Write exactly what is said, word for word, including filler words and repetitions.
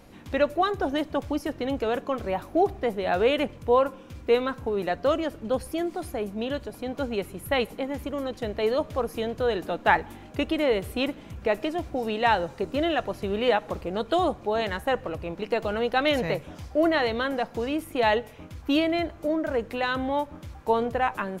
Pero ¿cuántos de estos juicios tienen que ver con reajustes de haberes por temas jubilatorios? doscientos seis mil ochocientos dieciséis, es decir, un ochenta y dos por ciento del total. ¿Qué quiere decir? Que aquellos jubilados que tienen la posibilidad, porque no todos pueden hacer, por lo que implica económicamente, sí, una demanda judicial, tienen un reclamo contra ANSES.